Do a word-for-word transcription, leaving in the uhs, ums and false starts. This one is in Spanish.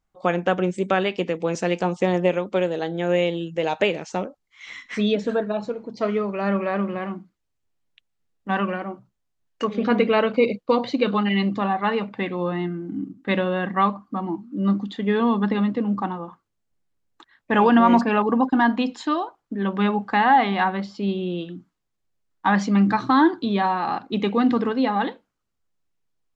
cuarenta principales que te pueden salir canciones de rock, pero del año del, de la pera, ¿sabes? Sí, eso es verdad, eso lo he escuchado yo, claro, claro, claro, claro, claro. Pues fíjate, Ujú. claro, es que pop sí que ponen en todas las radios, pero, en, pero de rock, vamos, no escucho yo prácticamente nunca nada. Pero bueno, vamos, que los grupos que me has dicho los voy a buscar eh, a ver si, a ver si me encajan y, a- y te cuento otro día, ¿vale?